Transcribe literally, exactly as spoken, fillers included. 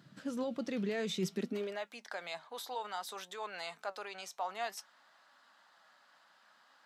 Злоупотребляющие спиртными напитками, условно осужденные, которые не исполняют